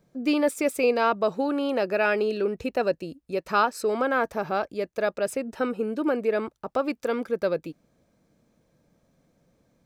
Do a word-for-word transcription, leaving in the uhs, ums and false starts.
अलाउद्दीनस्य सेना बहूनि नगराणि लुण्ठितवती, यथा सोमनाथः, यत्र प्रसिद्धं हिन्दुमन्दिरम् अपवित्रं कृतवती।